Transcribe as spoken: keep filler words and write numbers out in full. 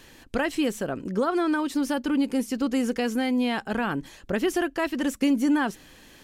Профессора, главного научного сотрудника Института языкознания РАН, профессора кафедры скандинавского.